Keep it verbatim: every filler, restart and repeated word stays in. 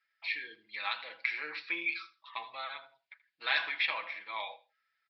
去米兰的直飞航班来回票只要